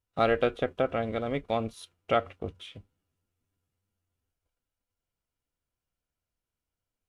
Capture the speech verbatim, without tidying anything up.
আর এটা হচ্ছে একটা ট্রায়াঙ্গেল আমি কনস্ট্রাক্ট করছি।